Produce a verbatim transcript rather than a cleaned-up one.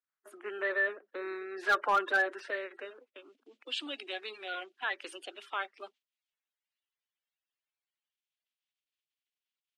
dilleri, e, Japoncaydı şeydi. E, hoşuma gidiyor, bilmiyorum. Herkesin tabii farklı.